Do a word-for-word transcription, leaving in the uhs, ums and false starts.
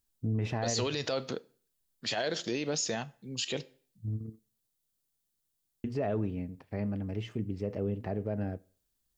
مش بس عارف. قول لي طيب. مش عارف ليه بس يعني إيه المشكله؟ مم، بيتزا قوي يعني، انت فاهم، انا ماليش في البيتزات قوي، انت عارف بقى انا